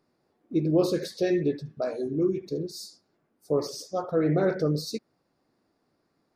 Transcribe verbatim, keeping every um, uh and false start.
It was extended by Lutyens for Zachary Merton six